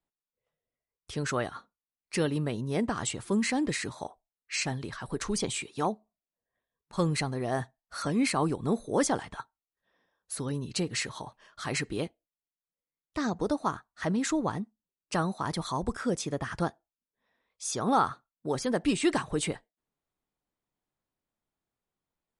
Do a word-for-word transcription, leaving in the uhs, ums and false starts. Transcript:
听说呀，这里每年大雪封山的时候，山里还会出现雪妖，碰上的人很少有能活下来的，所以你这个时候还是别……”大伯的话还没说完，张华就毫不客气地打断：“行了，我现在必须赶回去。”